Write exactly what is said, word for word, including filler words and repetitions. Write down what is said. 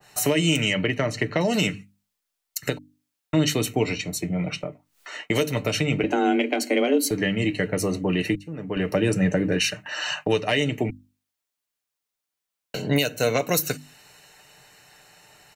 освоение британских колоний началось позже, чем в Соединенных Штатах. И в этом отношении британо-американская революция для Америки оказалась более эффективной, более полезной и так дальше. Вот. А я не помню. Нет, вопрос-то...